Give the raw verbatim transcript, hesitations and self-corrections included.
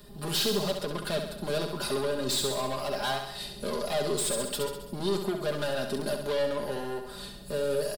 bulshadu hadda markaad magaalo ku dhaxalweynayso ama aad aad u socoto miyay ku garanayaan in abwaano oo